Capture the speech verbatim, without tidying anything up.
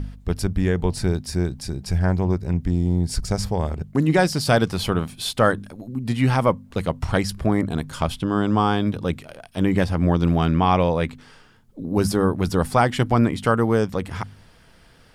but to be able to, to to to handle it and be successful at it. When you guys decided to sort of start, did you have a like a price point and a customer in mind? Like, I know you guys have more than one model. Like, was there was there a flagship one that you started with? Like, how